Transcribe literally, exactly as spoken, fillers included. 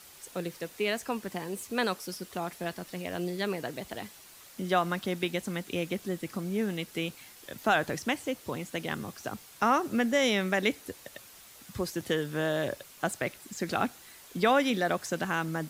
och lyfta upp deras kompetens, men också såklart för att attrahera nya medarbetare. Ja, man kan ju bygga som ett eget litet community företagsmässigt på Instagram också. Ja, men det är ju en väldigt positiv aspekt såklart. Jag gillar också det här med